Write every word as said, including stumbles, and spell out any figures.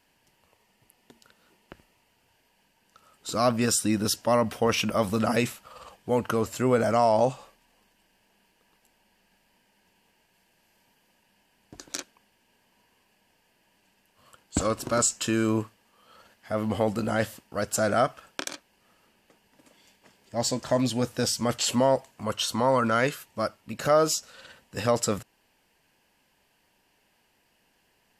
So obviously this bottom portion of the knife won't go through it at all. So it's best to have him hold the knife right side up. It also comes with this much small, much smaller knife, but because the hilt of